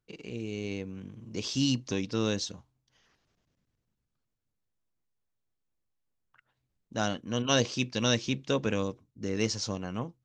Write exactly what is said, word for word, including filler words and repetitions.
eh, de Egipto y todo eso. No, no, no de Egipto, no de Egipto, pero de, de esa zona, ¿no?